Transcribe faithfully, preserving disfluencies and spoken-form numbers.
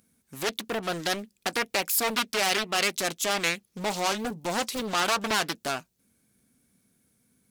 ਵਿੱਤ ਪ੍ਰਬੰਧਨ ਅਤੇ ਟੈਕਸਾਂ ਦੀ ਤਿਆਰੀ ਬਾਰੇ ਚਰਚਾ ਨੇ ਮਾਹੌਲ ਨੂੰ ਬਹੁਤ ਹੀ ਮਾੜਾ ਬਣਾ ਦਿੱਤਾ।